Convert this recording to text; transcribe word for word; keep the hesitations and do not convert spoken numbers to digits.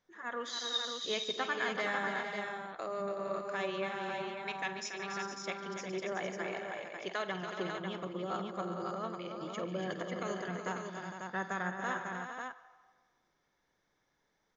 Harus, ya kita kan ada ada, eee, kayak mekanisme checking sendiri lah ya, kayak kita udah ngerti ini apa belum, kalau belum ya dicoba, tapi kalau ternyata rata-rata